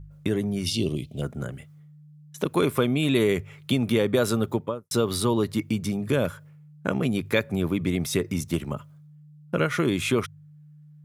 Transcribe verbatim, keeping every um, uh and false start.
иронизирует над нами. С такой фамилией кинги обязаны купаться в золоте и деньгах, а мы никак не выберемся из дерьма. Хорошо еще,